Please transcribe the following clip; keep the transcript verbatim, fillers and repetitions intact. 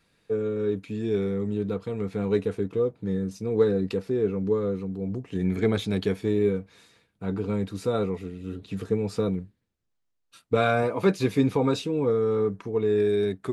Euh, et puis euh, au milieu de l'après, je me fais un vrai café clope. Mais sinon, ouais, le café, j'en bois, j'en bois en boucle. J'ai une vraie machine à café, euh, à grains et tout ça. Genre, je, je kiffe vraiment ça. donc. Bah, en fait, j'ai fait une formation euh, pour les